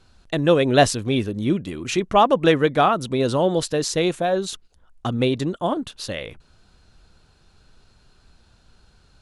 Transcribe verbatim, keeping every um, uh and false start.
And knowing less of me than you do, she probably regards me as almost as safe as a maiden aunt, say.